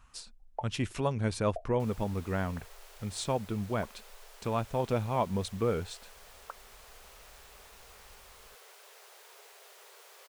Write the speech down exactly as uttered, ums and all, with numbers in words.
and she flung herself prone upon the ground, and sobbed and wept, till I thought her heart must burst.